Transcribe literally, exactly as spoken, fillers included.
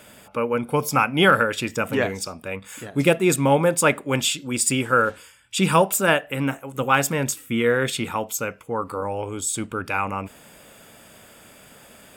But when Quoth's not near her, she's definitely yes. doing something. Yes. We get these moments like when she, we see her, she helps that in the Wise Man's fear, she helps that poor girl who's super down on